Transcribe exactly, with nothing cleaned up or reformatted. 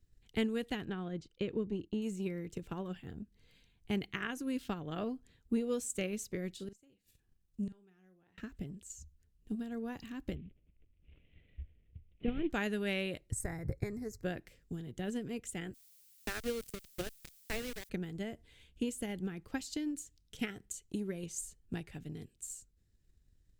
And with that knowledge, it will be easier to follow him. And as we follow, we will stay spiritually safe, no matter what happens, no matter what happened. John, by the way, said in his book, When It Doesn't Make Sense, fabulous book, highly recommend it. He said, my questions can't erase my covenants.